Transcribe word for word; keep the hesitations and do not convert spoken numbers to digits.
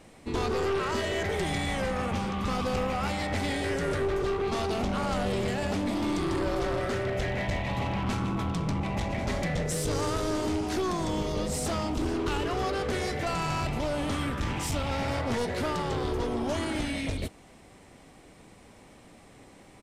Mother, I am here. Mother, I am here. Mother, I am here. Some cool, some I don't wanna be that way. Some will come away.